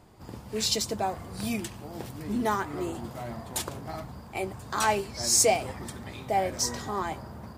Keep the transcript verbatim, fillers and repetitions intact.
It was just about you, not me. And I say that it's time